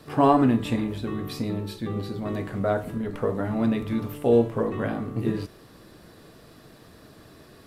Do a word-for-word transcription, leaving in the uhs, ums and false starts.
prominent change that we've seen in students is when they come back from your program, when they do the full program, is